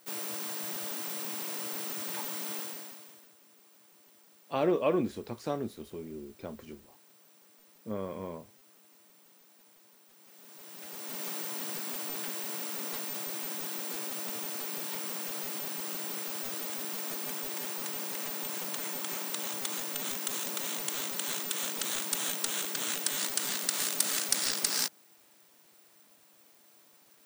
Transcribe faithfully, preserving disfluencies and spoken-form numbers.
ある、あるんですよ。たくさんあるんですよ。そういうキャンプ場が。うんうん。